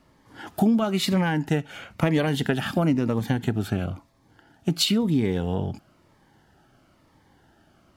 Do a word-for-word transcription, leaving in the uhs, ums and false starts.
공부하기 싫은 아이한테 밤 열한 시까지 학원이 된다고 생각해 보세요. 지옥이에요.